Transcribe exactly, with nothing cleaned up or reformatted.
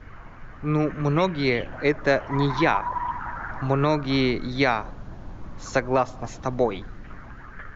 Ну, многие — это не я. Многие я согласна с тобой.